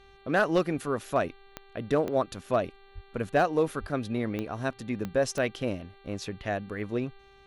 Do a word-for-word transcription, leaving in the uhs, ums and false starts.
I'm not looking for a fight. I don't want to fight. But if that loafer comes near me, I'll have to do the best I can, answered Tad bravely.